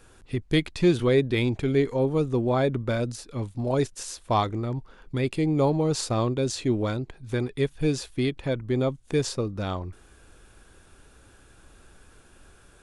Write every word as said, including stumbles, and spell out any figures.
He picked his way daintily over the wide beds of moist sphagnum, making no more sound as he went than if his feet had been of thistledown.